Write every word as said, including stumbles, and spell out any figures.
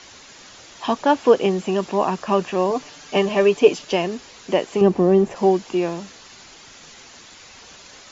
Hawker food in Singapore are cultural and heritage gem that Singaporeans hold dear.